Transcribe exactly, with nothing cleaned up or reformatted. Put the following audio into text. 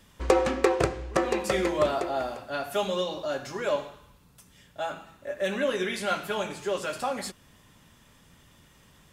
We're going to uh, uh, uh, film a little uh, drill. Uh, and really the reason I'm filming this drill is I was talking to